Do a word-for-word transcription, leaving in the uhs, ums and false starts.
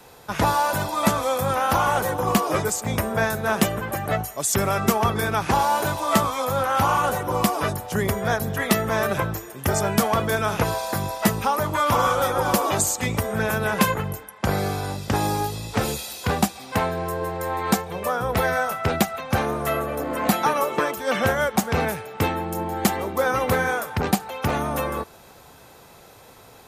Hollywood, Hollywood, the scheme man. I said I know I'm in a Hollywood, Hollywood, dream man, dream man. Yes, I know I'm in a Hollywood, Hollywood, the scheme man. Well, well, I don't think you heard me. Well, well.